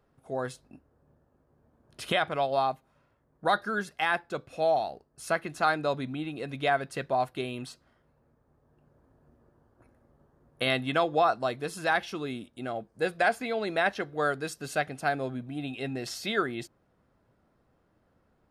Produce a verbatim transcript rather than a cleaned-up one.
Of course, to cap it all off, Rutgers at DePaul. Second time they'll be meeting in the Gavitt tip-off games. And you know what? Like, this is actually, you know, this, that's the only matchup where this is the second time they'll be meeting in this series.